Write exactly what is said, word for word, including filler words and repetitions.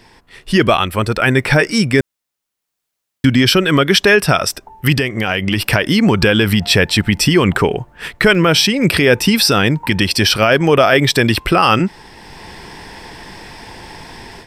Hier beantwortet eine K I genau, die du dir schon immer gestellt hast. Wie denken eigentlich K I-Modelle wie ChatGPT und Co.? Können Maschinen kreativ sein, Gedichte schreiben oder eigenständig planen?